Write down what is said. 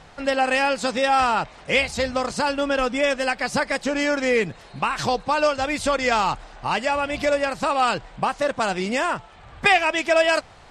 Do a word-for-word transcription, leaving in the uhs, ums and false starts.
de la Real Sociedad, es el dorsal número diez de la casaca Txuri Urdin, bajo palos David Soria, allá va Mikel Oyarzábal, va a hacer paradiña, pega Mikel Oyarzábal.